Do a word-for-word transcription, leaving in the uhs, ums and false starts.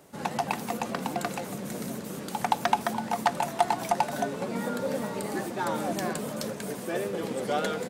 Esperen de buscar.